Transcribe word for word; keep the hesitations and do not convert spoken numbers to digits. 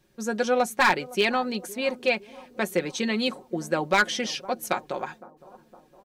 zadržala stari cjenovnik svirke, pa se većina njih uzda u bakšiš od svatova.